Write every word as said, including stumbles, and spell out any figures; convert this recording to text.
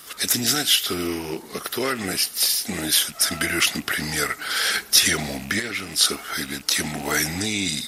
Это не значит, что актуальность, ну, если ты берешь, например, тему беженцев или тему войны,